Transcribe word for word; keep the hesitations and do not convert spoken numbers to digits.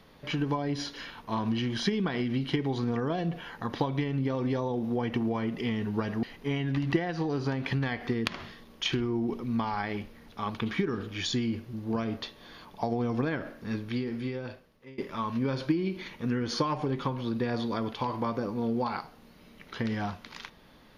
device. Um, as you can see, my A V cables on the other end are plugged in, yellow to yellow, white to white, and red to red. And the Dazzle is then connected to my um, computer, as you see right all the way over there. It's via via a, um, U S B, and there is software that comes with the Dazzle. I will talk about that in a little while. Okay. Uh,